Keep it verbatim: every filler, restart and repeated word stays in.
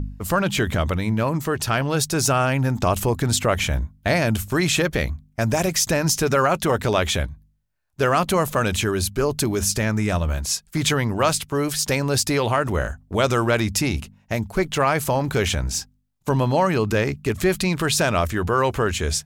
a furniture company known for timeless design and thoughtful construction, and free shipping, and that extends to their outdoor collection. Their outdoor furniture is built to withstand the elements, featuring rust-proof stainless steel hardware, weather-ready teak, and quick-dry foam cushions. For Memorial Day, get fifteen percent off your Burrow purchase